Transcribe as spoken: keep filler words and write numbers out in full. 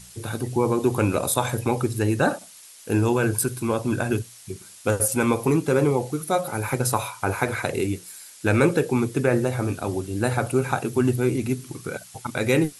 اتحاد الكوره برضه كان الاصح في موقف زي ده، اللي هو الست نقط من الاهلي والتعادل. بس لما تكون انت باني موقفك على حاجه صح، على حاجه حقيقيه، لما انت تكون متبع اللائحه من اول، اللائحه بتقول حق كل فريق يجيب حكام اجانب